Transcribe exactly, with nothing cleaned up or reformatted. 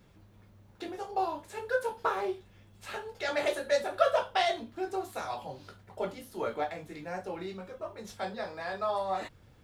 แกไม่ต้องบอกฉันก็จะไปฉันแกไม่ให้ฉันเป็นฉันก็จะเป็นเพื่อนเจ้าสาวของคนที่สวยกว่าแองเจลิน่าโจลี่มันก็ต้องเป็นฉันอย่างแน่นอน